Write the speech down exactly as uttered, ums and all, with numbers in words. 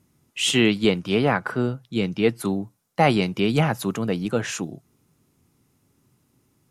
是眼蝶亚科眼蝶族带眼蝶亚族中的一个属。